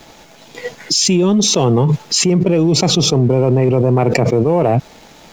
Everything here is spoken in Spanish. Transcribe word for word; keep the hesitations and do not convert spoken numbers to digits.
Sion Sono siempre usa su sombrero negro de marca Fedora